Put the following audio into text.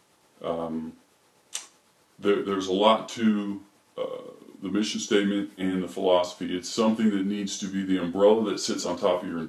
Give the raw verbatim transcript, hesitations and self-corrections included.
Um, there, there's a lot to uh, the mission statement and the philosophy. It's something that needs to be the umbrella that sits on top of your